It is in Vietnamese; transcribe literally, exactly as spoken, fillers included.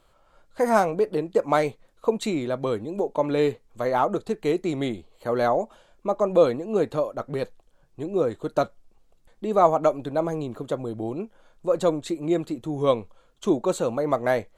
Khách hàng biết đến tiệm may không chỉ là bởi những bộ com lê, váy áo được thiết kế tỉ mỉ, khéo léo, mà còn bởi những người thợ đặc biệt, những người khuyết tật. Đi vào hoạt động từ năm hai nghìn không trăm mười bốn, vợ chồng chị Nghiêm Thị Thu Hường, chủ cơ sở may mặc này,